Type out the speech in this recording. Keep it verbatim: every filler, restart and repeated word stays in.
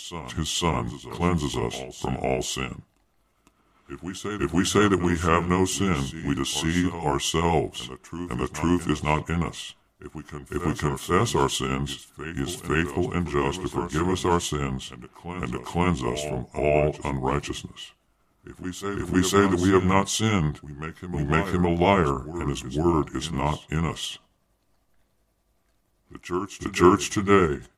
his Son, cleanses us from all sin. If we say that, if we, say that we have no sin, we deceive ourselves, and the truth is not in us. If we confess, if we confess our sins, he is faithful and just to forgive us our sins and to cleanse, and to cleanse us from all unrighteousness. If we say that, if we, we, say that we have not sinned, we make him a, we make him a liar, and his word is not in us. The church today, the church today